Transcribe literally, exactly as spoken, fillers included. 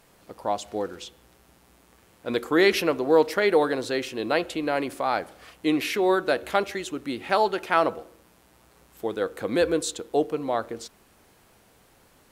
across borders. And the creation of the World Trade Organization in nineteen ninety-five ensured that countries would be held accountable for their commitments to open markets